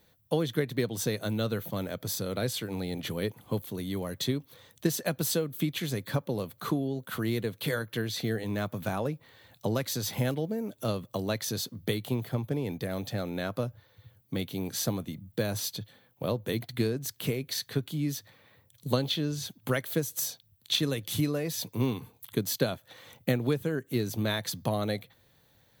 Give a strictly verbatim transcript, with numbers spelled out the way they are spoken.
Always great to be able to say another fun episode. I certainly enjoy it. Hopefully you are too. This episode features a couple of cool, creative characters here in Napa Valley. Alexis Handelman of Alexis Baking Company in downtown Napa, making some of the best, well, baked goods, cakes, cookies, lunches, breakfasts, chilaquiles. Mmm, good stuff. And with her is Max Bonnick,